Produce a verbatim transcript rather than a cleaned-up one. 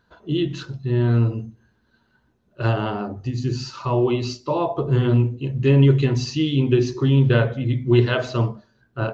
it, and uh, this is how we stop. And then you can see in the screen that we have some uh,